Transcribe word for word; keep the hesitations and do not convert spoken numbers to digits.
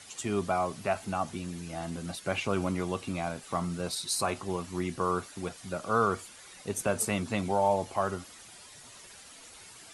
too about death not being the end, and especially when you're looking at it from this cycle of rebirth with the Earth, it's that same thing. We're all a part of